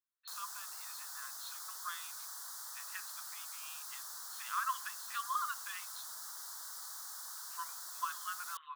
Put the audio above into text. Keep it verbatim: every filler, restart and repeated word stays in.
something is in that signal range that hits the P B. And see, I don't think, see, a lot of things from my limited